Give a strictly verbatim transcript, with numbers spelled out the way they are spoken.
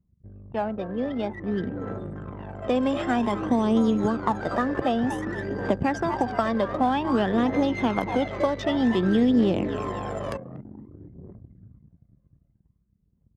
During the New Year's Eve, they may hide a coin in one of the dumplings. The person who finds the coin will likely have a good fortune in the new year.